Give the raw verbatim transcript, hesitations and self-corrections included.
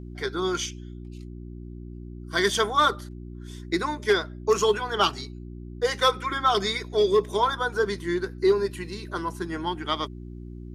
Kadosh, Chag Shavuot. Et donc, aujourd'hui, on est mardi. Et comme tous les mardis, on reprend les bonnes habitudes et on étudie un enseignement du Rav.